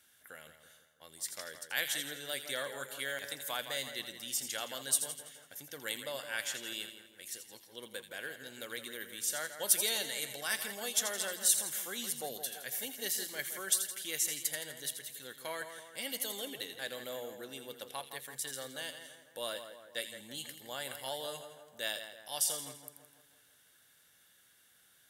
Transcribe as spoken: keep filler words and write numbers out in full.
background on these cards. I actually really like the artwork here. I think five man did a decent job on this one. I think the rainbow actually makes it look a little bit better than the regular V-Star. Once again, a black and white Charizard. This is from Freeze Bolt. I think this is my first P S A ten of this particular card, and it's unlimited. I don't know really what the pop difference is on that, but that unique Lion Hollow, that awesome